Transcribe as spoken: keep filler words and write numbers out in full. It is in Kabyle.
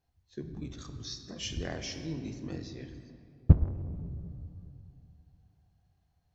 Tewwi-d xmesṭac deg ɛecrin deg tmaziɣt.